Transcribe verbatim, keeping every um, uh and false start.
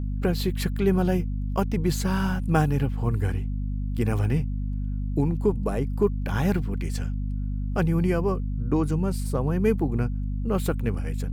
प्रशिक्षकले मलाई अति विषाद मानेर फोन गरे किनभने उनको बाइकको टायर फुटेछ अनि उनी अब डोजोमा समयमै पुग्न नसक्ने भएछन्।